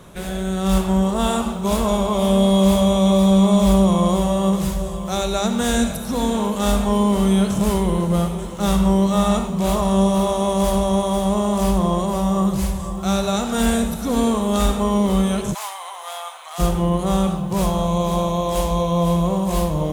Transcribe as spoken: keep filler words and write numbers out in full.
اما عبا علمت کو عموی خوبم اما عبا علمت کو عموی خوبم اما عبا